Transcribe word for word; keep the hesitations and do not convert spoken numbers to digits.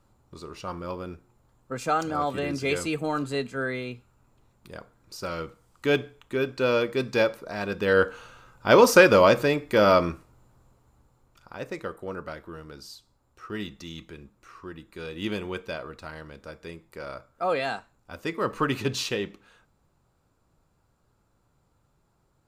Was it Rashaan Melvin? Rashaan Melvin, J C Horn's injury. Yeah. So good, good, uh, good depth added there. I will say though, I think, um, I think our cornerback room is pretty deep and pretty good, even with that retirement. I think. Uh, oh yeah. I think we're in pretty good shape.